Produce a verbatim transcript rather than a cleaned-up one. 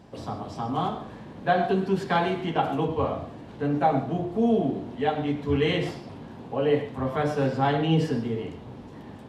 bersama-sama. Dan tentu sekali tidak lupa tentang buku yang ditulis oleh Profesor Zaini sendiri.